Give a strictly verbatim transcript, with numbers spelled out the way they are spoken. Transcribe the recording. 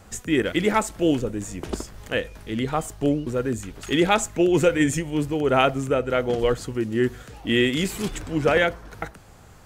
Besteira. Ele raspou os adesivos. É, ele raspou os adesivos. Ele raspou os adesivos dourados da Dragon Lore Souvenir. E isso, tipo, já ia